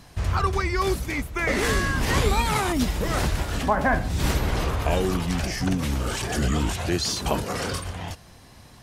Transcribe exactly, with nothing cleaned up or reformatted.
How do we use these things? Come on! My hand! How you choose to use this power?